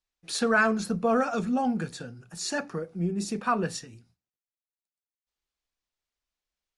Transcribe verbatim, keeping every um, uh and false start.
surrounds the borough of Longerton, a separate municipality.